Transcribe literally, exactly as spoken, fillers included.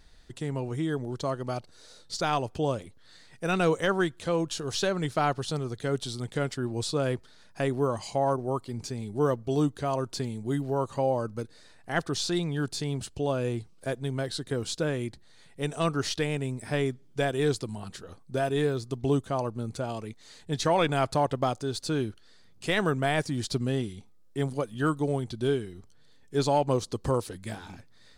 We came over here and we were talking about style of play. And I know every coach, or seventy-five percent of the coaches in the country, will say, hey, we're a hard-working team. We're a blue-collar team. We work hard. But after seeing your teams play at New Mexico State and understanding, hey, that is the mantra. That is the blue-collar mentality. And Charlie and I have talked about this too. Cameron Matthews, to me, in what you're going to do, is almost the perfect guy.